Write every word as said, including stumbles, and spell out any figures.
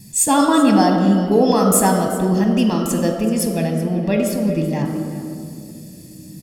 ಸಾಮಾನ್ಯವಾಗಿ ಗೋಮಾಂಸ ಮತ್ತು ಹಂದಿ ಮಾಂಸದ ತಿನಿಸುಗಳನ್ನು ಬಡಿಸುವುದಿಲ್ಲ.